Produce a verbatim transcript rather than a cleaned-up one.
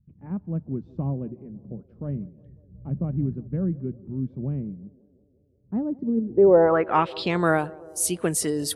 Affleck was solid in portraying. I thought he was a very good Bruce Wayne. I like to believe that there were like off-camera sequences